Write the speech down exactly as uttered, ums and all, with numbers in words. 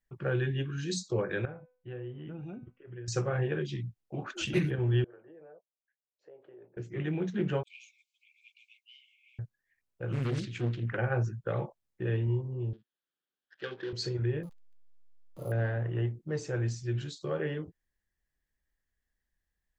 para ler livros de história, né? E aí Uhum. eu quebrei essa barreira de curtir ler um livro ali, né? Sem que... Eu li muito livro de autor, era um curso que Uhum. tinha aqui em casa e tal. E aí fiquei um tempo sem ler, né? E aí comecei a ler esses livros de história e eu